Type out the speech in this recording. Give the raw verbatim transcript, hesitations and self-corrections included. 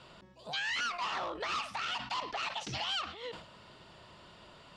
やだ、お前さんってバカしれ！